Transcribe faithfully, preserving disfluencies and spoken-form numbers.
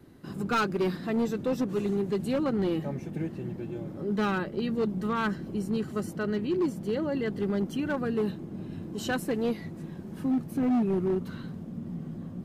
в Гагре. Они же тоже были недоделанные. Там еще третьи недоделанные. Да, и вот два из них восстановили, сделали, отремонтировали. И сейчас они функционируют.